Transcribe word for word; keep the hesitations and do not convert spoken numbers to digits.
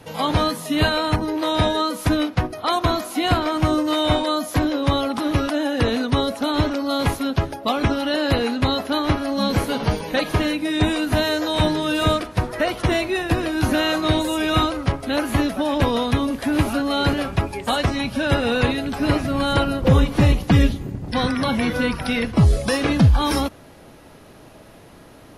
Amasya'nın ovası, Amasya'nın ovası, vardır elma tarlası, vardır elma tarlası. Pek de güzel oluyor, pek de güzel oluyor. Merzifon'un kızları, Hacıköy'ün kızları. Oy tektir, vallahi tektir benim ama